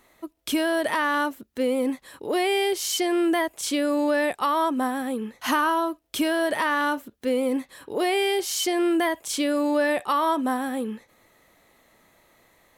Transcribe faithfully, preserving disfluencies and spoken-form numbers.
Could I've been wishing that you were all mine? How could I've been wishing that you were all mine?